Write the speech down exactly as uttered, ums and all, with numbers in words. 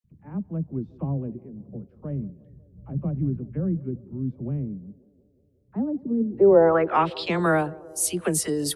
Affleck was solid in portraying. I thought he was a very good Bruce Wayne. I like to believe there were like off-camera sequences